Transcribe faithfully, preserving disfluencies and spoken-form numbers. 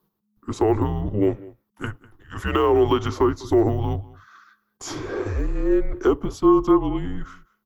It's on Hulu. Well, it, if you're not on legit sites, it's on Hulu. Ten episodes, I believe.